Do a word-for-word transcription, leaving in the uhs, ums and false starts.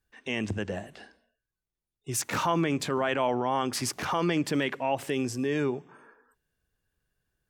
and the dead. He's coming to right all wrongs. He's coming to make all things new.